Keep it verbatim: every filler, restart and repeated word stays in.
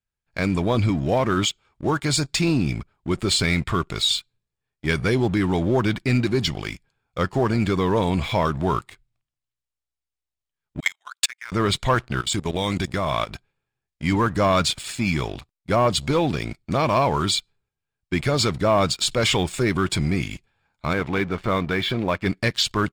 and the one who waters work as a team with the same purpose. Yet they will be rewarded individually, according to their own hard work. We work together as partners who belong to God. You are God's field, God's building, not ours. Because of God's special favor to me, I have laid the foundation like an expert